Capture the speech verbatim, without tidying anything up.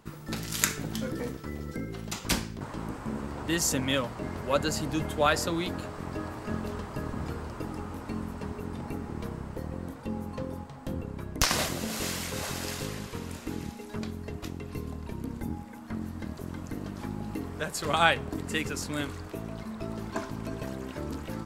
Okay. This is Emil. What does he do twice a week? That's right, he takes a swim.